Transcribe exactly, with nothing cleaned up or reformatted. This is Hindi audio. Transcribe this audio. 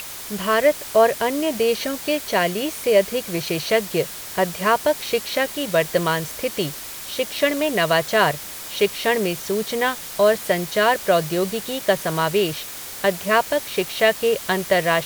भारत और अन्य देशों के चालीस से अधिक विशेषज्ञ, अध्यापक शिक्षा की वर्तमान स्थिति, शिक्षण में नवाचार, शिक्षण में सूचना और संचार प्रौद्योगिकी का समावेश, अध्यापक शिक्षा के अंतर्राष्ट्रीय